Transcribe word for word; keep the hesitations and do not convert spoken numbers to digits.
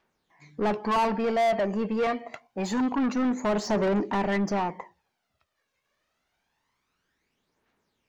L'actual vila de Llívia és un conjunt força ben arranjat.